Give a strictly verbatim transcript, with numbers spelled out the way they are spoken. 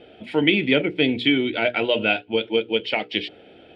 For me, the other thing too, I, I love that what what what Chuck just